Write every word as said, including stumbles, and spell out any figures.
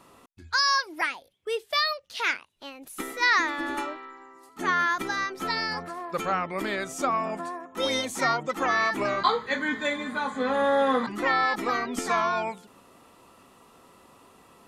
All right, we found Cat, and so... problem solved. The problem is solved. We, we solved the problem. Oh, everything is awesome. Problem solved.